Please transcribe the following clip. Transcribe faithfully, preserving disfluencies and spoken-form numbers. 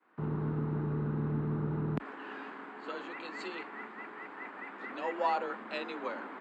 So as you can see, no water anywhere.